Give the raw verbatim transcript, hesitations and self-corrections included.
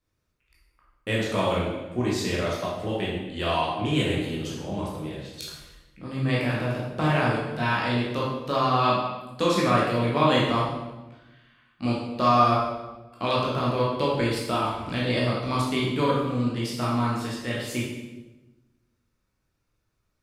ensi kauden pudissierasta flopin ja mielenkiintoisen omasta mielestäsi? No niin, meikään täältä päräyttää. Eli tota, tosi vaikea oli valita, mutta aloitetaan tuolta topista. Eli ehdottomasti Dortmundista Manchester City.